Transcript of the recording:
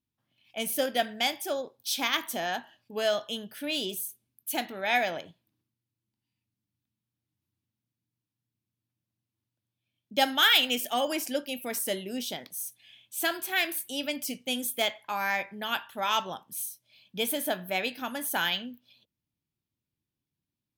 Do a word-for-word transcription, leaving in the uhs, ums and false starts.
And so the mental chatter will increase temporarily. The mind is always looking for solutions, sometimes even to things that are not problems. This is a very common sign.